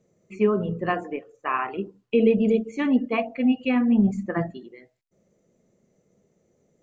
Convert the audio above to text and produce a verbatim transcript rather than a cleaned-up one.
Direzioni trasversali e le direzioni tecniche e amministrative.